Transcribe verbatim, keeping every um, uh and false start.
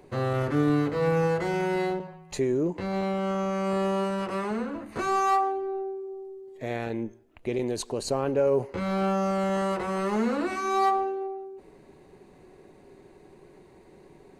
two, and getting this glissando.